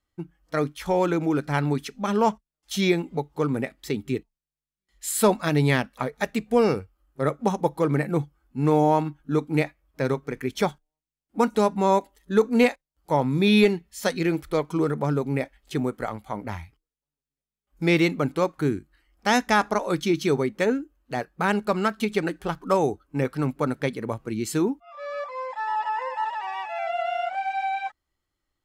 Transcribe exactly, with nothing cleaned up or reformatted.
ត្រូវឈរលើមូលដ្ឋានមួយច្បាស់លាស់ជាងបុគ្គលម្នាក់ផ្សេងទៀតសូមអនុញ្ញាតឲ្យអធិពលរបស់បុគ្គលម្នាក់នោះនាំលោកអ្នកទៅរកព្រះគ្រីស្ទចុះបន្ទាប់មកលោកអ្នកក៏មានសាច់រឿងផ្ទាល់ខ្លួនរបស់លោកអ្នកជាមួយព្រះអង្គផងដែរមេរៀនបន្ទាប់គឺតើការប្រោសឲ្យជាជាអ្វីទៅដែលបានកំណត់ជាចំណុចផ្លាស់ប្ដូរនៅក្នុងពន្ធកិច្ចរបស់ព្រះយេស៊ូវ